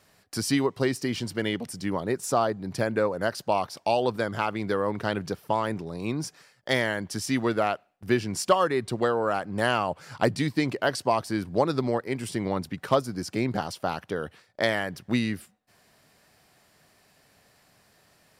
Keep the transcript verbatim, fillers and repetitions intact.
to see what PlayStation's been able to do on its side, Nintendo and Xbox, all of them having their own kind of defined lanes, and to see where that vision started to where we're at now. I do think Xbox is one of the more interesting ones because of this Game Pass factor, and we've